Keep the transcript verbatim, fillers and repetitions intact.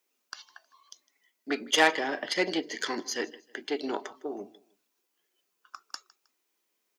Mick Jagger attended the concert but did not perform.